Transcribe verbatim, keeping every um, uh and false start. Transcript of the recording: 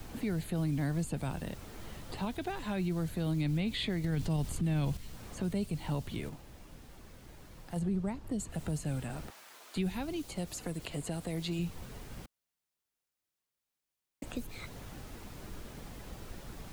if you were feeling nervous about it. Talk about how you were feeling and make sure your adults know so they can help you. As we wrap this episode up, do you have any tips for the kids out there, G?